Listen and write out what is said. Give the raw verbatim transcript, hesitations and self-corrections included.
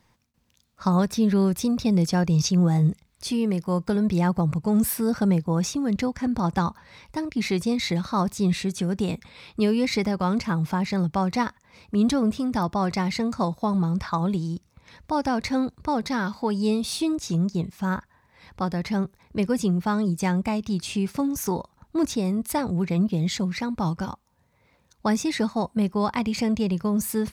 好，进入今天的焦点新闻。据美国哥伦比亚广播公司和美国新闻周刊报道，当地时间十号近十九点，纽约时代广场发生了爆炸，民众听到爆炸声后慌忙逃离。报道称，爆炸或因熏警引发。报道称，美国警方已将该地区封锁，目前暂无人员受伤报告。晚些时候，美国爱迪生电力公司